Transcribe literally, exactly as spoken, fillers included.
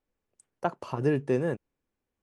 딱 받을 때는